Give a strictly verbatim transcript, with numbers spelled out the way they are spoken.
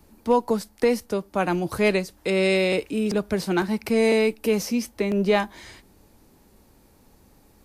pocos textos para mujeres eh, y los personajes que, que existen ya